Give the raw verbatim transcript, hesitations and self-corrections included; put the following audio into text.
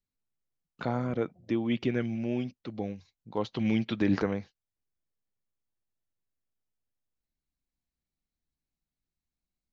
Cara, The Weeknd é muito bom. Gosto muito dele também.